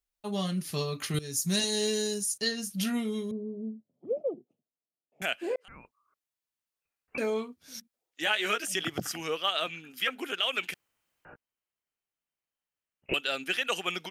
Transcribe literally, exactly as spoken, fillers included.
I want for Christmas is Drew. Hallo. Ja, ihr hört es hier, liebe Zuhörer. Ähm, wir haben gute Laune im K Und ähm, wir reden auch über eine gute